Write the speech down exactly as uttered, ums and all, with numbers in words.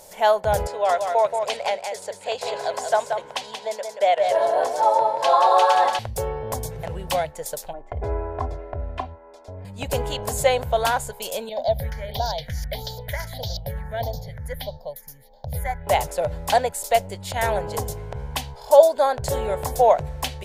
held onto our forks in anticipation of something even better. And we weren't disappointed. You can keep the same philosophy in your everyday life, especially when you run into difficulties, setbacks, or unexpected challenges. Hold on to your fork.